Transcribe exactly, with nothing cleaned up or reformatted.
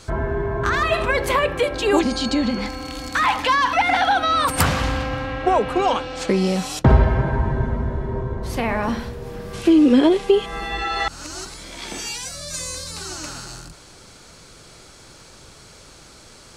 I protected you! What did you do to them? I got rid of them all! Whoa, come on! For you. Sarah. Are you mad at me?